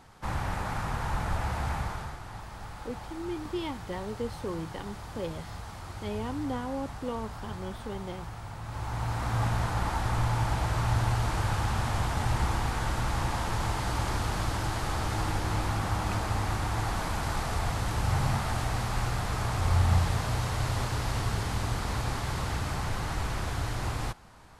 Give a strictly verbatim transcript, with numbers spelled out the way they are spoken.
Wyt ti'n mynd i adael dy swydd am chwech neu am naw o'r gloch am nos Wener?